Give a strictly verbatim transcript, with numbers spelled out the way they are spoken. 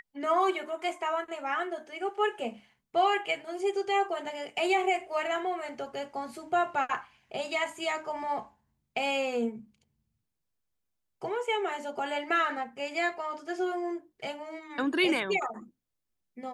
No, yo creo que estaba nevando. Te digo por qué. Porque no sé si tú te das cuenta que ella recuerda momentos que con su papá ella hacía como, eh, ¿cómo se llama eso? Con la hermana, que ella cuando tú te subes en un, en Es un un trineo. esquión. No,